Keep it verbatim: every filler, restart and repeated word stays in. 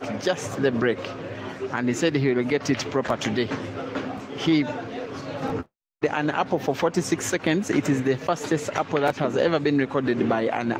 just the break, and he said he will get it proper today. He an apple for forty-six seconds. It is the fastest apple that has ever been recorded by an